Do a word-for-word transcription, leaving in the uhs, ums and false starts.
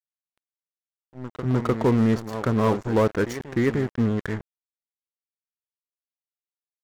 На каком месте канал Влад А четыре в мире?